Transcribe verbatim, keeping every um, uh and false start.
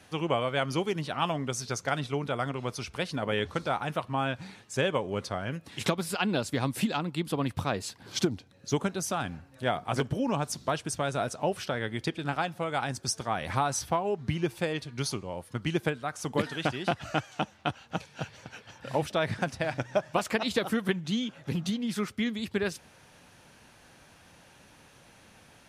Darüber, aber wir haben so wenig Ahnung, dass sich das gar nicht lohnt, da lange drüber zu sprechen. Aber ihr könnt da einfach mal selber urteilen. Ich glaube, es ist anders. Wir haben viel Ahnung, geben es aber nicht preis. Stimmt. So könnte es sein. Ja, also Bruno hat beispielsweise als Aufsteiger getippt in der Reihenfolge eins bis drei. H S V, Bielefeld, Düsseldorf. Mit Bielefeld lagst du goldrichtig. Aufsteiger der... Was kann ich dafür, wenn die, wenn die nicht so spielen, wie ich mir das...